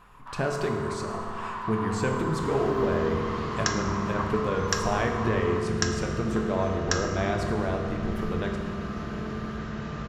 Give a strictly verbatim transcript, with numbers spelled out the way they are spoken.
Testing yourself. When your symptoms go away, and then after the five days, if your symptoms are gone, you wear a mask around people for the next